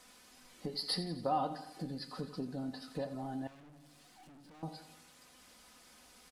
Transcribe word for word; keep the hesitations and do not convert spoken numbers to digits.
It's too bad that he's quickly going to forget my name, he thought.